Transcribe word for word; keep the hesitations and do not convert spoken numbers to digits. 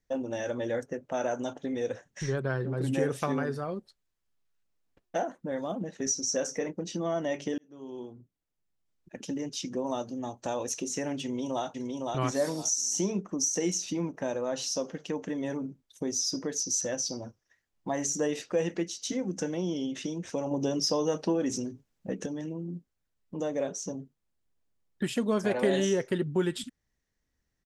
né? Era melhor ter parado na primeira, Verdade, no mas o primeiro dinheiro fala mais filme. alto. Ah, normal, né? Fez sucesso, querem continuar, né? Aquele do. Aquele antigão lá do Natal, esqueceram de mim lá, de mim lá. Fizeram uns Nossa, cinco, seis filmes, cara, eu acho, só porque o primeiro foi super sucesso, né? Mas isso daí ficou repetitivo também, e, enfim, foram mudando só os atores, né? Aí também não, não dá graça, né? tu chegou a ver Cara, aquele, mas aquele Bullet